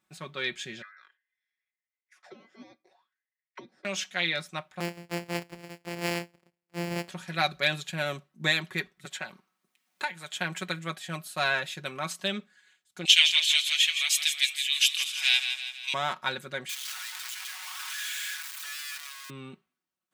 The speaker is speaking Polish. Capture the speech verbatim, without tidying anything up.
są do jej przyjrzenia. Książka jest naprawdę trochę lat, bo ja zacząłem, bo ja zacząłem, tak, zacząłem czytać w dwa tysiące siedemnastym, skończyłem w dwa tysiące osiemnastym, więc już trochę ma, ale wydaje mi się,